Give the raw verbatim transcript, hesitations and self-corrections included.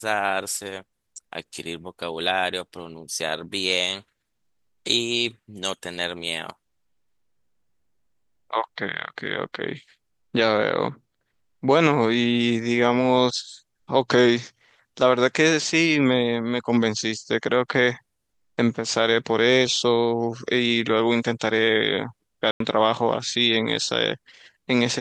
expresarse, adquirir vocabulario, pronunciar bien y no tener miedo. Ok, ok, ok. Ya veo. Bueno, y digamos, ok, la verdad que sí me, me convenciste. Creo que empezaré por eso y luego intentaré buscar un trabajo así en ese, en ese